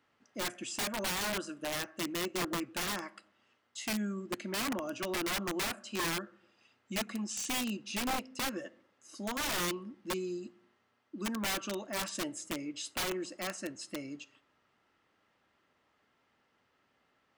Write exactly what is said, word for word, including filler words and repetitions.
after several hours of that, they made their way back to the command module, and on the left here, you can see Jim McDivitt flying the Lunar Module ascent stage, Spider's ascent stage.